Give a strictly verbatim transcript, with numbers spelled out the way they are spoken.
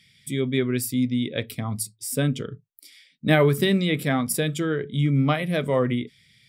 So you'll be able to see the Accounts Center. Now, within the Account Center, you might have already